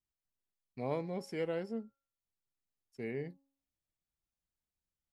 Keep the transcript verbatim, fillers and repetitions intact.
No, no, sí era eso. Sí.